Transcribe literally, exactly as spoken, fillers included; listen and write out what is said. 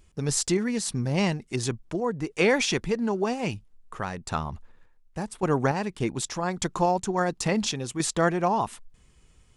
"The mysterious man is aboard the airship, hidden away," cried Tom. "That's what Eradicate was trying to call to our attention as we started off."